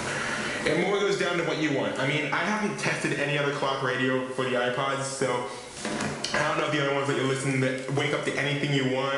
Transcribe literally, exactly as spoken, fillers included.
And more goes down to what you want. I mean, I haven't tested any other clock radio for the iPods, so I don't know if the other ones that you're listening to wake up to anything you want.